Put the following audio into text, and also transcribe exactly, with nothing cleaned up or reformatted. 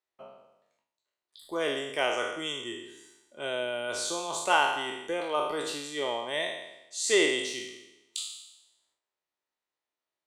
quelli in casa, quindi eh, sono stati per la precisione sedici.